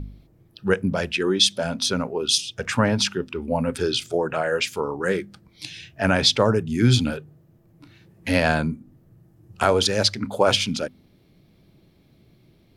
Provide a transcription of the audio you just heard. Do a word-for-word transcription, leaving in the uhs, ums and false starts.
written by Jerry Spence, and it was a transcript of one of his voir dires for a rape. And I started using it, and I was asking questions. I